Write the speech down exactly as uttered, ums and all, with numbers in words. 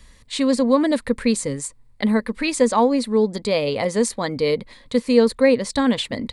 She was a woman of caprices, and her caprices always ruled the day, as this one did, to Theo's great astonishment.